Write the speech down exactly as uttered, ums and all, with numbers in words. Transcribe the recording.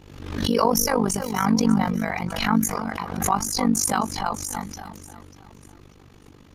He also was a founding member and counselor at the Boston Self-Help Center.